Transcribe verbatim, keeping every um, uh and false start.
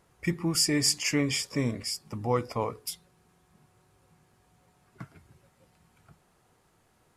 People say strange things, the boy thought.